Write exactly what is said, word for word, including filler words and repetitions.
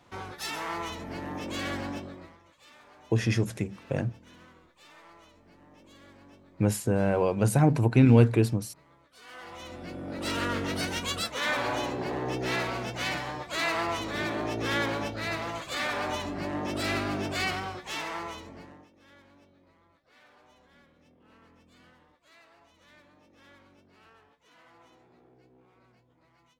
وشي شفتي فاهم. بس آه، بس احنا متفقين ان وايت كريسماس.